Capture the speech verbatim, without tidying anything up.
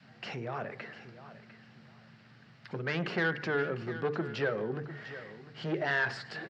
chaotic. Well, the main character of the book of Job, he asked